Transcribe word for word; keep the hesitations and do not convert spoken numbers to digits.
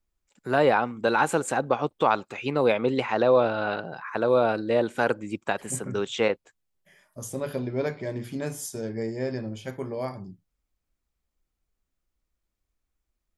لا يا عم، ده العسل ساعات بحطه على الطحينة ويعمل لي حلاوة، حلاوة اللي هي الفرد دي بتاعت السندوتشات. اصل انا خلي بالك يعني في ناس جايه لي، انا مش هاكل لوحدي.